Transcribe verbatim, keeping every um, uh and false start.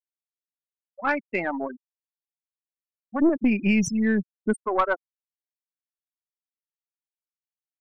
Why family? Wouldn't it be easier just to let us